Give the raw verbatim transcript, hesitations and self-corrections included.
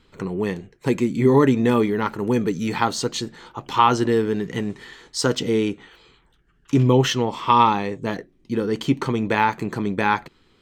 going to win. Like, you already know you're not going to win, but you have such a, a positive and, and such a emotional high that, you know, they keep coming back and coming back.